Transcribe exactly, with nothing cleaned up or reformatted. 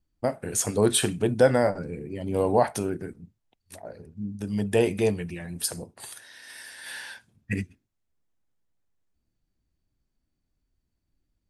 لا سندوتش البيت ده انا يعني روحت متضايق جامد يعني بسبب.